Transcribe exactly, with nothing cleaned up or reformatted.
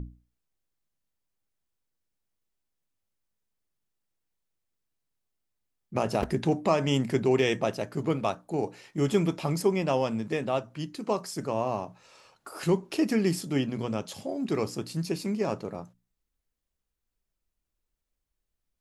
맞아. 그 도파민 그 노래 맞아. 그건 맞고 요즘 그 방송에 나왔는데 나 비트박스가 그렇게 들릴 수도 있는 거나 처음 들었어. 진짜 신기하더라.